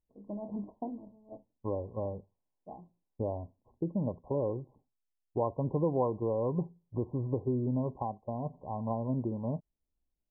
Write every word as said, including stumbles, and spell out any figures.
because then I don't spend money on it. Right, right. Yeah. Yeah. Speaking of clothes, welcome to the wardrobe. This is the Who You Know podcast. I'm Rylan Deemer.